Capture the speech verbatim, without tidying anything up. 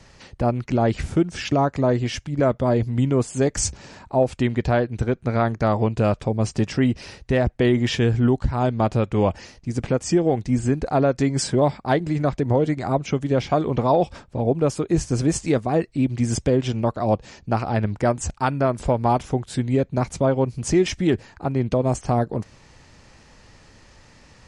Dann gleich fünf schlaggleiche Spieler bei minus sechs auf dem geteilten dritten Rang, darunter Thomas Detree, der belgische Lokalmatador. Diese Platzierungen, die sind allerdings ja eigentlich nach dem heutigen Abend schon wieder Schall und Rauch. Warum das so ist, das wisst ihr, weil eben dieses Belgian Knockout nach einem ganz anderen Format funktioniert, nach zwei Runden Zählspiel an den Donnerstag und